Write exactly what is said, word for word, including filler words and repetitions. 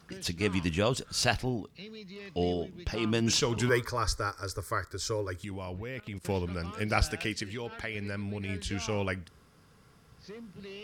to give you the job, settle all payments. So do they class that as the fact that so like you are working for them then? And that's the case if you're paying them money to so like